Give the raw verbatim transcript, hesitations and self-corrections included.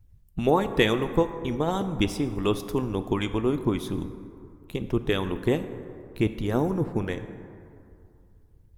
মই তেওঁলোকক ইমান বেছি হুলস্থুল নকৰিবলৈ কৈছোঁ, কিন্তু তেওঁলোকে কেতিয়াও নুশুনে।